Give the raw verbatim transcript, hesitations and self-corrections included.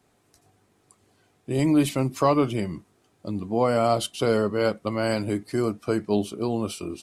The Englishman prodded him, and the boy asks her about the man who cured people's illnesses.